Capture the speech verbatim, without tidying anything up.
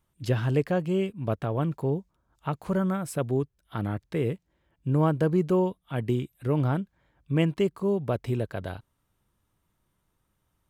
ᱡᱟᱦᱟᱸᱞᱮᱠᱟᱜᱮ, ᱵᱟᱛᱟᱣᱟᱱ ᱠᱚ ᱟᱠᱷᱚᱨᱟᱱᱟᱜ ᱥᱟᱹᱵᱩᱫᱽ ᱟᱱᱟᱴ ᱛᱮ ᱱᱚᱣᱟ ᱫᱟᱹᱵᱤ ᱫᱚ ᱟᱹᱰᱤ ᱨᱚᱝᱟᱱ ᱢᱮᱱᱛᱮ ᱠᱚ ᱵᱟᱹᱛᱷᱤᱞ ᱟᱠᱟᱫᱟ ᱾